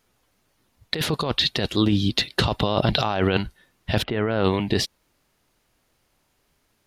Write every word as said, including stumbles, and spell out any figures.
They forgot that lead, copper and iron have their own distinct